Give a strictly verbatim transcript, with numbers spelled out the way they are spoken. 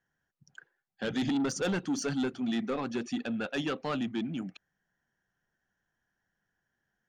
هذه المسألة سهلة لدرجة أن أي طالب يمكن